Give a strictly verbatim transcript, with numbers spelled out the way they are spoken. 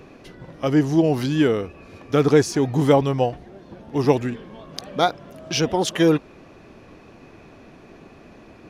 avez-vous envie euh, d'adresser au gouvernement aujourd'hui? Bah, je pense que